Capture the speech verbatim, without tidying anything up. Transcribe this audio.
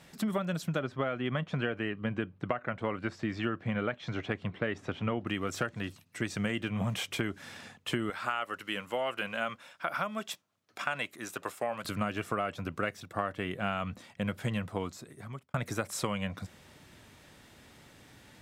To move on then from that as well, you mentioned there the, the the background to all of this, these European elections are taking place that nobody, well certainly Theresa May didn't want to to have or to be involved in. Um, how, how much panic is the performance of Nigel Farage and the Brexit Party um, in opinion polls? How much panic is that sowing in?